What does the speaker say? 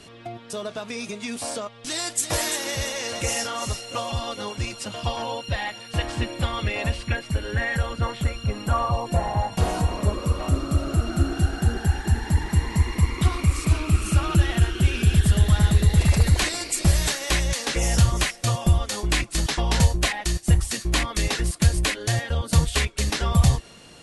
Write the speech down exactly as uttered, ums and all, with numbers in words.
It's all about me and you, so let's dance. Get on the floor, no need to hold back. Sexy dominant, stilettos on shaking all back.